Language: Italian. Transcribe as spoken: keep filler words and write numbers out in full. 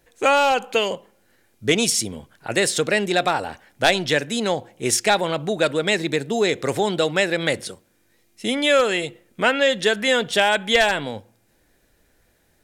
Fatto! Benissimo, adesso prendi la pala, vai in giardino e scava una buca due metri per due, profonda un metro e mezzo. Signori, ma noi il giardino non ce l'abbiamo.